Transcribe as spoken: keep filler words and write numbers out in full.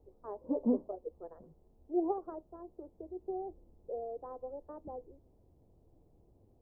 استفاده کنن. موها حتما شسته بشه، در واقع قبل از این